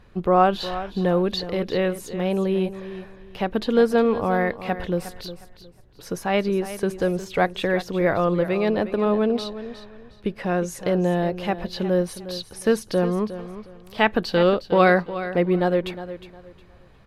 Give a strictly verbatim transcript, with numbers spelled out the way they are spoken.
broad note, it is mainly capitalism or capitalist societies, systems, structures we are all living in at the moment. Because in a capitalist system, capital, or maybe another term,